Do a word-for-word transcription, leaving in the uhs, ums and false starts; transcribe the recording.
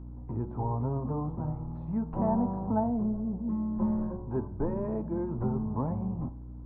It's one of those nights you can't explain that beggars the brain.